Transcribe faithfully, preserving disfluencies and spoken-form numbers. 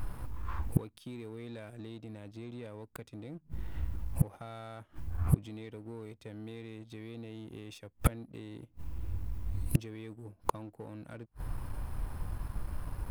wakkire woyla leydi Najeriya wakkati nden o ha ujunere go'o e tammere jewenayi e shappanɗe jewego kanko on arti